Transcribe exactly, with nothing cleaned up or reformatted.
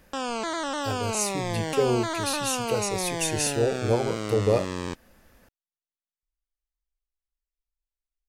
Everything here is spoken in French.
À la suite du chaos que suscita sa succession, l'ordre tomba.